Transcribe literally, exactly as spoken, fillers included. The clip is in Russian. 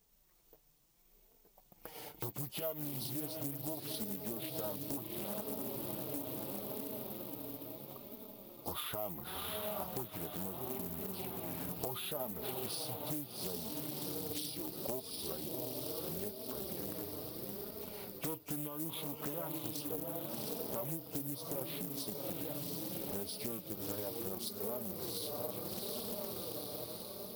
По путям неизвестным вовсе идешь охотник. О, Шамыш, охотник это может иметь. О, Шамыш, из сетей своих, из силков своих нет победы. Тот, кто нарушил клятву свою, тому, кто не страшится тебя, растет твоя пространность.